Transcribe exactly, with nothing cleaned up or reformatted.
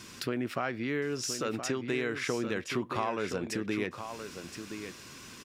twenty-five years twenty-five until years, they are showing their true colors, until they are